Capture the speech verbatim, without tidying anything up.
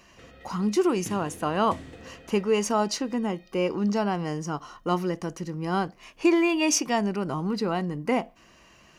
광주로 이사 왔어요. 대구에서 출근할 때 운전하면서 러브레터 들으면 힐링의 시간으로 너무 좋았는데